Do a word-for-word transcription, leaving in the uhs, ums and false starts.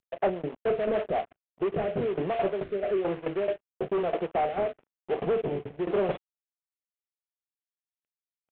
أن تتمتع بتأثير معرض الشرعية والزجاج في القطاعات وقوته بتروح